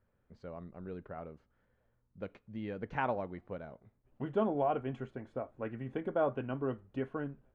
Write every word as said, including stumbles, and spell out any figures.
So I'm I'm really proud of the the uh, the catalog we've put out. We've done a lot of interesting stuff. Like if you think about the number of different